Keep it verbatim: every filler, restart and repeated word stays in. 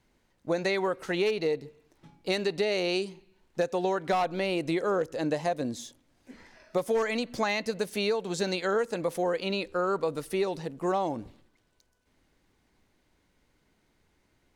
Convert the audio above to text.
when they were created, in the day that the Lord God made the earth and the heavens. Before any plant of the field was in the earth, and before any herb of the field had grown.